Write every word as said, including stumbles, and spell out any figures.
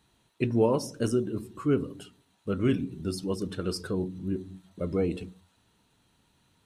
It was as if it quivered, but really this was a telescope vibrating.